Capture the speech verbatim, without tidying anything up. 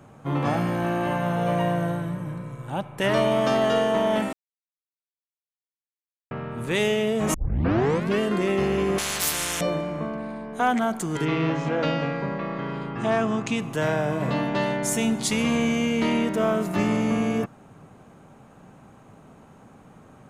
Até ver beleza, a natureza é o que dá sentido à vida.